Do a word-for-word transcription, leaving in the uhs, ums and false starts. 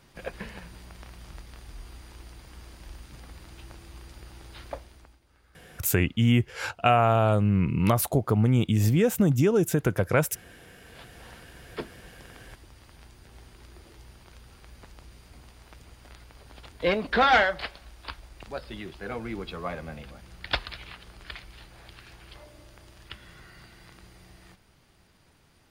И, а, насколько мне известно, делается это как раз... In curve. What's the use? They don't read what you write them anyway.